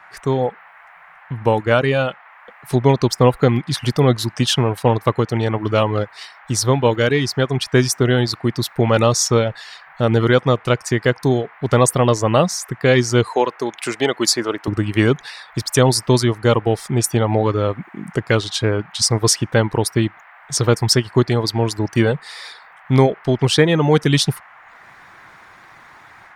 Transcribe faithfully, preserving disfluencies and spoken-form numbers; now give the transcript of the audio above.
Като в България футболната обстановка е изключително екзотична на фона на това, което ние наблюдаваме извън България и смятам, че тези стадиони, за които спомена, са невероятна атракция, както от една страна за нас, така и за хората от чужбина, които са идвали тук да ги видят. И специално за този в Гарбов наистина мога да, да кажа, че, че съм възхитен просто и съветвам всеки, който има възможност да отиде. Но по отношение на моите лични